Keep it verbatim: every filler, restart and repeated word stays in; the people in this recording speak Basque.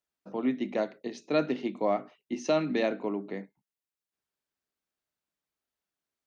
politikak estrategikoa izan beharko luke.